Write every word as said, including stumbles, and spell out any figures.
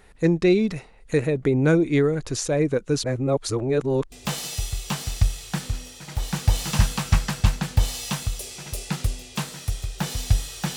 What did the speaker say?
Indeed, it had been no error to say that this had not been at all.